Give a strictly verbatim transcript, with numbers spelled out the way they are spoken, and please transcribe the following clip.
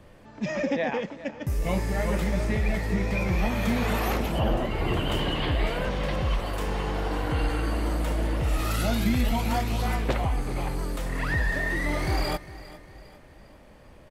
Yeah. Both drivers are going to stay next to each other. One, two, one vehicle outside the box.